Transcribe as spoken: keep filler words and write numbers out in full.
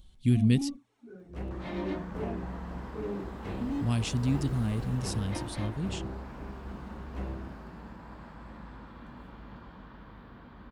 You admit... Why should you deny it in the science of salvation?